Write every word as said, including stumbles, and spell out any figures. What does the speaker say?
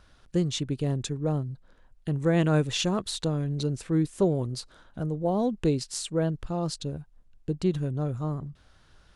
Then she began to run, and ran over sharp stones and through thorns, and the wild beasts ran past her, but did her no harm.